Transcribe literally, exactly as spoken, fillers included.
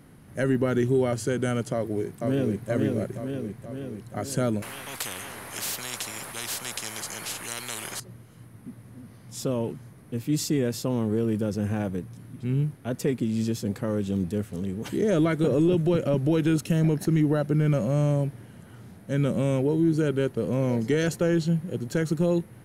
Everybody who I sat down and talked with, talk really, with everybody. Really, really, really, I tell them. Okay, it's sneaky. They sneaky in this industry. I know this. So, if you see that someone really doesn't have it, mm-hmm. I take it you just encourage them differently. Yeah, like a, a little boy. A boy just came up to me rapping in the um, in the um, what we was at at the um gas station at the Texaco.